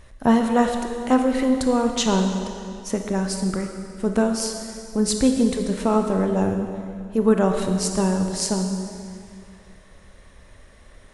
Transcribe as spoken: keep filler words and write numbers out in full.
"I have left everything to our child," said Glastonbury, for thus, when speaking to the father alone, he would often style the son.